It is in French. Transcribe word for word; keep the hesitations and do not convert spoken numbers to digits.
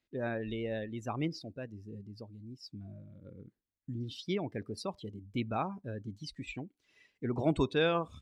euh, les, euh, les armées ne sont pas des, des organismes euh, unifiés en quelque sorte, il y a des débats, euh, des discussions. Et le grand auteur